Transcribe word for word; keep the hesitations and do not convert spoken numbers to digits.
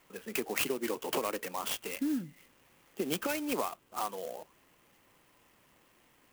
ですね、結構広々と取られてまして、うん、でにかいにはあの